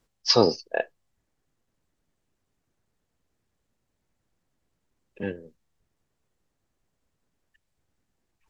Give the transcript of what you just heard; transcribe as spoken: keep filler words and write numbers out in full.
そうですね。うん。